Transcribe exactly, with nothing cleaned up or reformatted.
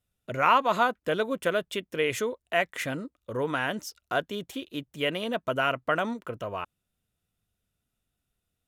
रावः तेलुगुचलच्चित्रेषु action, romance, अतिथि इत्यनेन पदार्पणं कृतवान्।